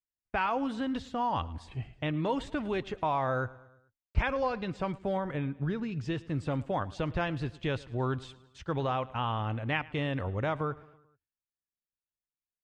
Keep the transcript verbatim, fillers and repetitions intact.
thousand songs, and most of which are cataloged in some form and really exist in some form. Sometimes it's just words scribbled out on a napkin or whatever.